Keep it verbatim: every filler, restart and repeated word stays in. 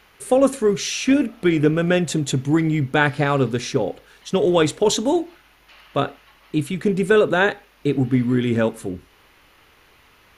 Follow through should be the momentum to bring you back out of the shot. It's not always possible, but if you can develop that, it will be really helpful.